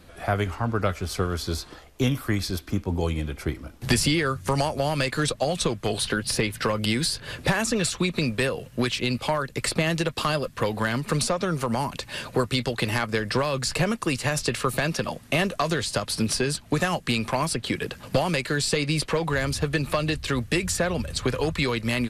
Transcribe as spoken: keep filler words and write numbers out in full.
having harm reduction services increases people going into treatment. This year, Vermont lawmakers also bolstered safe drug use, passing a sweeping bill which in part expanded a pilot program from southern Vermont where people can have their drugs chemically tested for fentanyl and other substances without being prosecuted. Lawmakers say these programs have been funded through big settlements with opioid manufacturers.